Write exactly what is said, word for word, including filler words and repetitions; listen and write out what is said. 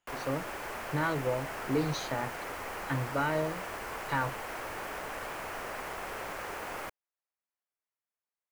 Also, Malvo, Linshaft, and Bayer have